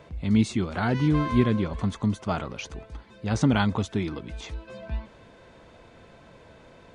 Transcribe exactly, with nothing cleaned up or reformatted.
emisiju o radiju i radiofonskom stvaralaštvu. Ja sam Ranko Stojilović.